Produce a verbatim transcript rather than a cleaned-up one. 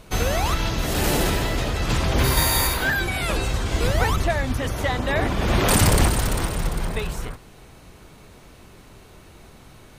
Return to sender. Face it.